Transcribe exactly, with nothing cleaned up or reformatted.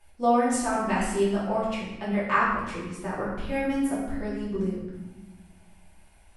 Lawrence found Bessie in the orchard under apple trees that were pyramids of pearly blue.